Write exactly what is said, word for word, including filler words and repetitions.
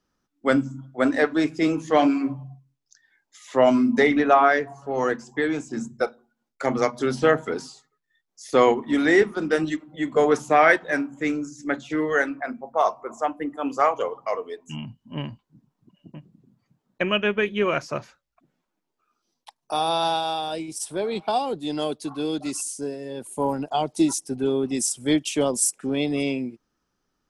when when everything from from daily life or experiences that comes up to the surface. So you live and then you, you go aside and things mature and, and pop up, but something comes out of, out of it. Mm, mm. And what about you, Asaf? Uh, it's very hard, you know, to do this uh, for an artist, to do this virtual screening